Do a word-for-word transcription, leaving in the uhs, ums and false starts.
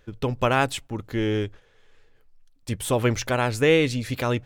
estão parados porque tipo, só vem buscar às dez e fica ali